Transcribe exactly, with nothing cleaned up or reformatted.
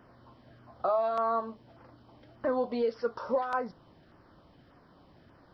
Um, it will be a surprise